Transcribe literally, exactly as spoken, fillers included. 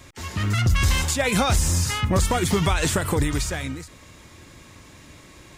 J Hus. When I spoke to him about this record, he was saying this.